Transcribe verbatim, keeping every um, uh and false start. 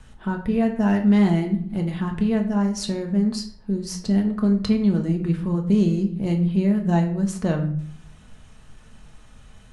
Happy are thy men, and happy are thy servants, who stand continually before thee, and hear thy wisdom.